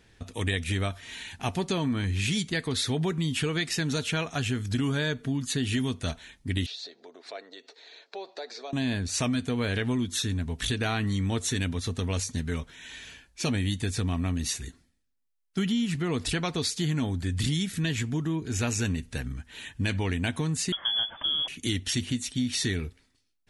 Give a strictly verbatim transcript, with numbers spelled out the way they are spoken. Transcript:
odjak živa. A potom žít jako svobodný člověk jsem začal až v druhé půlce života, když si budu fandit po takzvané sametové revoluci nebo předání moci, nebo co to vlastně bylo. Sami víte, co mám na mysli. Tudíž bylo třeba to stihnout dřív, než budu za zenitem, neboli na konci i psychických sil.